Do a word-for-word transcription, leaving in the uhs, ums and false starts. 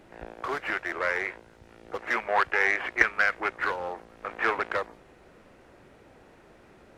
Could you delay a few more days in that withdrawal until the government